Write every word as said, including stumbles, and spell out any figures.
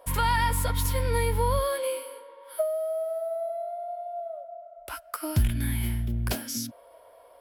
по собственной воле, покорная Господь.